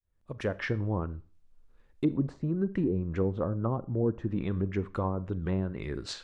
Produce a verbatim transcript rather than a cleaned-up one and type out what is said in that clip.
Objection one. It would seem that the angels are not more to the image of God than man is.